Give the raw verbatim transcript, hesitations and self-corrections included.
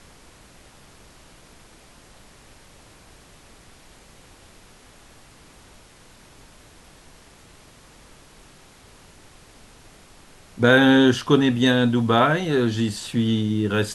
Ben, je connais bien Dubaï, j'y suis resté.